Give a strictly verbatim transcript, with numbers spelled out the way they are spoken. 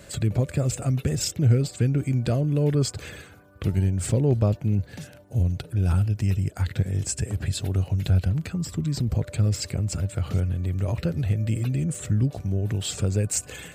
du den Podcast am besten hörst, wenn du ihn downloadest. Drücke den Follow-Button und lade dir die aktuellste Episode runter. Dann kannst du diesen Podcast ganz einfach hören, indem du auch dein Handy in den Flugmodus versetzt.